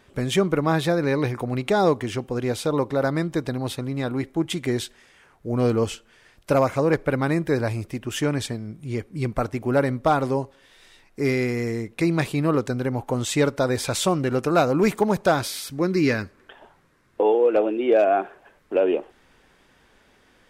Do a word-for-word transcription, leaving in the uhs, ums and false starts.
pensión, pero más allá de leerles el comunicado, que yo podría hacerlo claramente, tenemos en línea a Luis Pucci, que es uno de los trabajadores permanentes de las instituciones en, y, y en particular en Pardo, eh, que imagino lo tendremos con cierta desazón del otro lado. Luis, ¿cómo estás? Buen día. Hola, buen día, Flavio.